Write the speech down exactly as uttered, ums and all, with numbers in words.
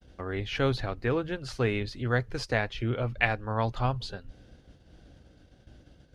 gallery shows how diligent slaves erect the statue of Admiral Thompson.